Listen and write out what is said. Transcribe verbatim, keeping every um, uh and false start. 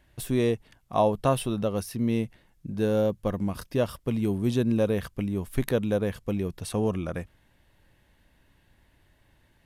سوې او تاسو د دغه سیمې د پرمختیا خپل یو ویژن لرئ، خپل یو فکر لرئ، خپل یو تصور لرئ.